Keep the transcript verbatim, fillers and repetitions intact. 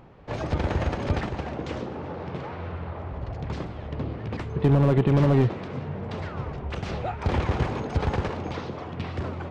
Tim mana lagi, tim mana lagi?